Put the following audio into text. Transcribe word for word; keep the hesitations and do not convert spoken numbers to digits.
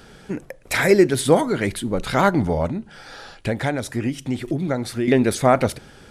Teile des Sorgerechts übertragen worden, dann kann das Gericht nicht Umgangsregeln des Vaters